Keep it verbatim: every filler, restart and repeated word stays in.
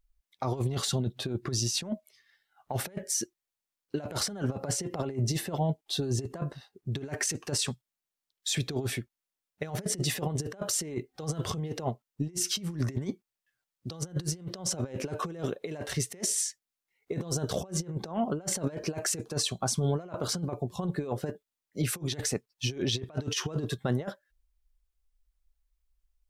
à revenir sur notre position, en fait, la personne, elle va passer par les différentes étapes de l'acceptation suite au refus. Et en fait, ces différentes étapes, c'est dans un premier temps l'esquive ou le déni. Dans un deuxième temps, ça va être la colère et la tristesse. Et dans un troisième temps, là, ça va être l'acceptation. À ce moment-là, la personne va comprendre que, en fait, il faut que j'accepte. Je n'ai pas d'autre choix de toute manière.